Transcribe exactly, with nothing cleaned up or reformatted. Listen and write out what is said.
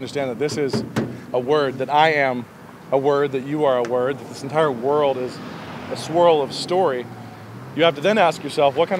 Understand that this is a word, that I am a word, that you are a word, that this entire world is a swirl of story. You have to then ask yourself, what kind of